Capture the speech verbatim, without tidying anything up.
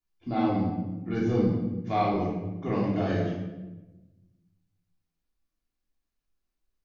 Pnawn, rhythm, fawr, Grongaer.